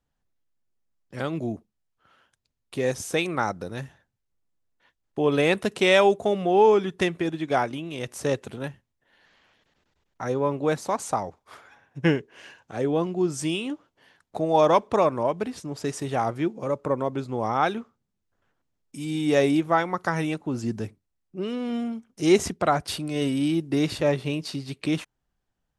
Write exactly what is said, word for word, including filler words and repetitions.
É angu, que é sem nada, né? Polenta, que é o com molho, tempero de galinha, etc, né? Aí o angu é só sal. Aí o anguzinho com oropronobres, não sei se você já viu, oropronobres no alho. E aí vai uma carninha cozida. Hum, esse pratinho aí deixa a gente de queixo.